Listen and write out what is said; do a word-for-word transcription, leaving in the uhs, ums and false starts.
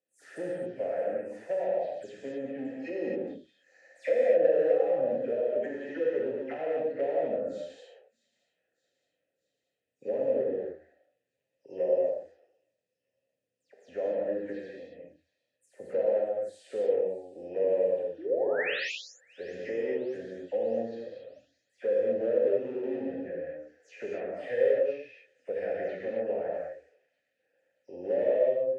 simplified and fast between two tunes, and allowed himself to be stripped of his outer garments. Wonder, love. John three fifteen. For God so loved the world that he gave his own Son, that whoever believes in him should not perish but have eternal life. Love